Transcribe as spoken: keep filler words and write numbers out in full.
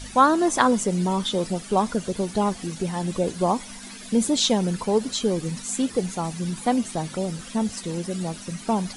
While Miss Allison marshaled her flock of little darkies behind the great rock, Missus Sherman called the children to seat themselves in the semicircle on the camp stools and rugs in front.